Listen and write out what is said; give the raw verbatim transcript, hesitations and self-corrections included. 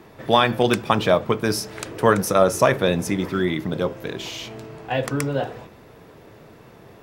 Blindfolded punch out. Put this towards uh, Sypha and C D three from the Dopefish. I approve of that.